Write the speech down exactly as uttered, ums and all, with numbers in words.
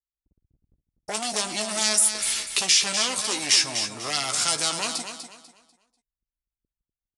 امیدم این هست که شناخت ایشون و خدماتی